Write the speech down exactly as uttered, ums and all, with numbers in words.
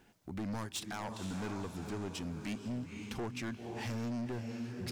will be marched out in the middle of the village and beaten, tortured, hanged,